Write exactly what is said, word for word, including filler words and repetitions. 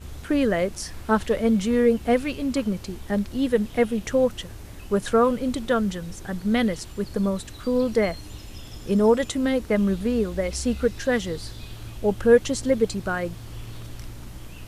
Prelates, after enduring every indignity and even every torture, were thrown into dungeons and menaced with the most cruel death, in order to make them reveal their secret treasures, or purchase liberty by